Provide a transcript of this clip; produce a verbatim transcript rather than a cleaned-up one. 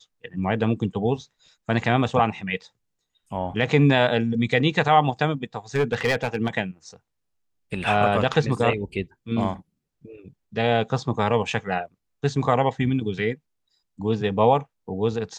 يعني المعده ممكن تبوظ، فانا كمان مسؤول عن حمايتها. اه لكن آه، الميكانيكا طبعا مهتم بالتفاصيل الداخليه بتاعت المكنه نفسها. آه، الحركه ده هتتم قسم ازاي كهرباء. وكده. اه ده قسم كهرباء بشكل عام. قسم كهرباء فيه منه جزئين: جزء باور وجزء